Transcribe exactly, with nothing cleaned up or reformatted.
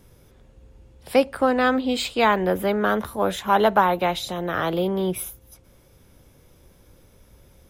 فکر کنم هیچکی اندازه من خوشحال برگشتن علی نیست.